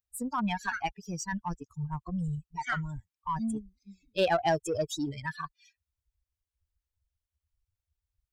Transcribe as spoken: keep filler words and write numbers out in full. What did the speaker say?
ซึ่งตอนนี้ค่ะแอปพลิเคชัน Audit ของเราก็มีแบบประเมิน Audit เอ แอล แอล จี ไอ ที เลยนะคะ